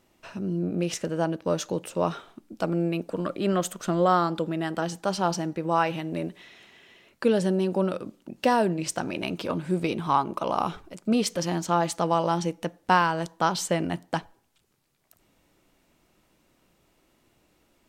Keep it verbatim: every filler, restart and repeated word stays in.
miksi tätä nyt voisi kutsua, tämmöinen niin kuin innostuksen laantuminen tai se tasaisempi vaihe, niin kyllä sen niin kuin käynnistäminenkin on hyvin hankalaa. Että mistä sen saisi tavallaan sitten päälle taas sen, että